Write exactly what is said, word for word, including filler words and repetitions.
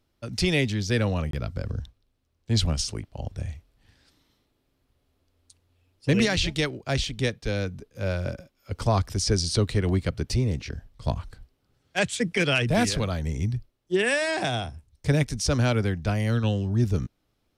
Uh, teenagers, they don't want to get up ever. They just want to sleep all day. So Maybe I should get I should get uh, uh, a clock that says it's okay to wake up the teenager clock. That's a good idea. That's what I need. Yeah. Connected somehow to their diurnal rhythm.